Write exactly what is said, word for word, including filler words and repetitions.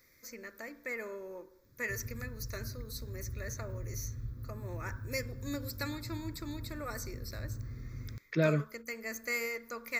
Sinatay, pero, pero es que me gustan su, su mezcla de sabores. Como me, me gusta mucho, mucho, mucho lo ácido, ¿sabes? Claro. Todo lo que tenga este toque